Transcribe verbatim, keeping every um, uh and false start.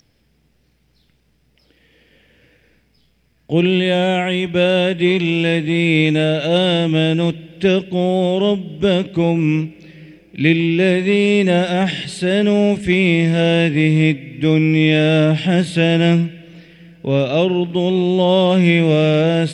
قل يا عبادي الذين آمنوا اتقوا ربكم للذين أحسنوا في هذه الدنيا حسنة وأرض الله واسعة